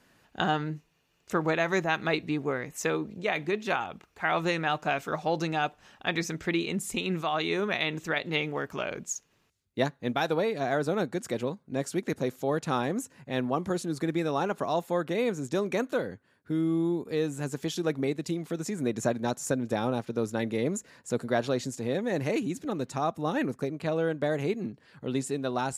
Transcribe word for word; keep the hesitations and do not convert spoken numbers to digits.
um, for whatever that might be worth. So yeah, good job, Karl Vejmelka, for holding up under some pretty insane volume and threatening workloads. Yeah, and by the way, uh, Arizona, good schedule. Next week they play four times, and one person who's going to be in the lineup for all four games is Dylan Guenther, who is has officially like made the team for the season. They decided not to send him down after those nine games, so congratulations to him. And hey, he's been on the top line with Clayton Keller and Barrett Hayton, or at least in the last